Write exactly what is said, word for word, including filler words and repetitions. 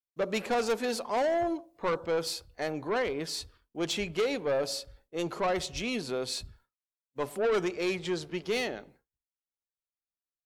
but because of his own purpose and grace, which he gave us in Christ Jesus before the ages began.